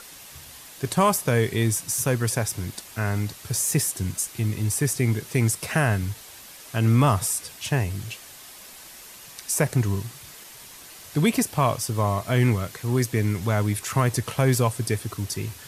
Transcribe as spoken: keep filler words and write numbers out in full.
The task, though, is sober assessment and persistence in insisting that things can and must change. Second rule. The weakest parts of our own work have always been where we've tried to close off a difficulty